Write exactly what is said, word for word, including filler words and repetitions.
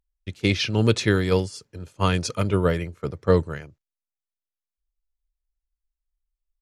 educational materials, and finds underwriting for the program.